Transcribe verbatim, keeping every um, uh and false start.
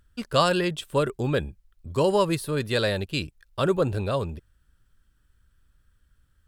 College for women Goa విశ్వవిద్యాలయానికి అనుబంధంగా ఉంది.